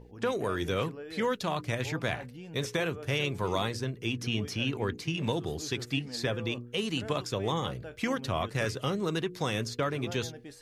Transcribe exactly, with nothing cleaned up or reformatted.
Don't worry, though. Pure Talk has your back. Instead of paying Verizon, A T and T, or T-Mobile sixty, seventy, eighty bucks a line, Pure Talk has unlimited plans starting at just